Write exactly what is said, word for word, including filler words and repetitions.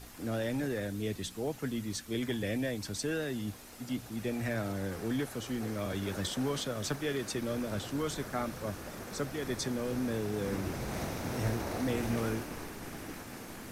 Noget andet er mere det storpolitisk, hvilke lande er interesseret i, i, de, i den her øh, olieforsyning og i ressourcer, og så bliver det til noget med ressourcekamp, og så bliver det til noget med, øh, ja, med noget